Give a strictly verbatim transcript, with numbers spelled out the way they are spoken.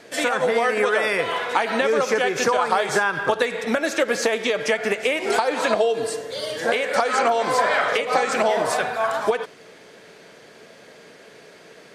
Sir Healy Rae, I've never you objected to a house, example. But the Minister beside you objected to eight thousand homes. eight thousand homes. eight thousand homes. What